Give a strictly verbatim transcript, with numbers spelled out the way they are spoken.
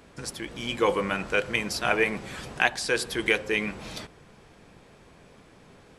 To e-government, that means having access to getting